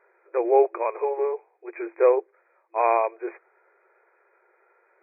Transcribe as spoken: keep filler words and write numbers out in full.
The Woke on Hulu, which was dope. Um, this